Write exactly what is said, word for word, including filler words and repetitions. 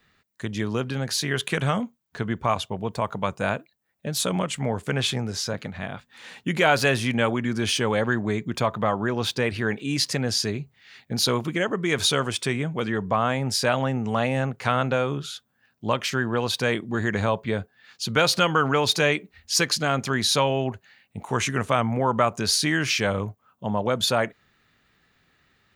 Could you have lived in a Sears kit home? Could be possible. We'll talk about that and so much more, finishing the second half. You guys, as you know, we do this show every week. We talk about real estate here in East Tennessee. And so if we could ever be of service to you, whether you're buying, selling land, condos, luxury real estate, we're here to help you. It's the best number in real estate, six nine three, sold. And of course, you're going to find more about this Sears show on my website.